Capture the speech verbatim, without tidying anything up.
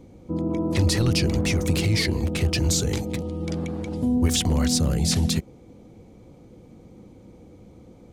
Intelligent purification kitchen sink with smart size and technology.